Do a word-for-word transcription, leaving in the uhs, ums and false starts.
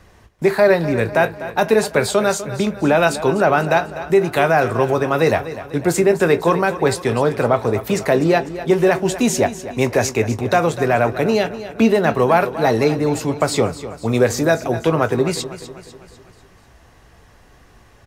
dejará en libertad a tres personas vinculadas con una banda dedicada al robo de madera. El presidente de Corma cuestionó el trabajo de Fiscalía y el de la Justicia, mientras que diputados de la Araucanía piden aprobar la ley de usurpación. Universidad Autónoma Televisión.